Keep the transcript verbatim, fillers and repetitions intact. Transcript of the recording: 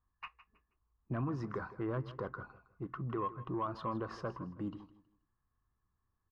Namuziga eya kitaka etudde wakati wa nsonda ssatu bbiri.